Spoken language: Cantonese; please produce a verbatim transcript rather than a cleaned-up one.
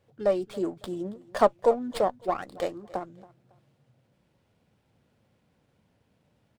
離條件及工作環境等